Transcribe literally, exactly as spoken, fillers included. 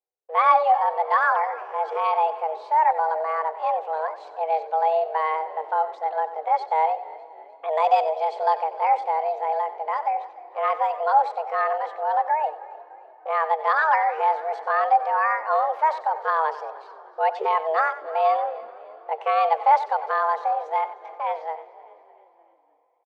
value of the dollar has had a considerable amount of influence, it is believed by the folks that looked at this study. And they didn't just look at their studies, they looked at others. And I think most economists will agree. Now, the dollar has responded to our own fiscal policies, which have not been the kind of fiscal policies that has uh,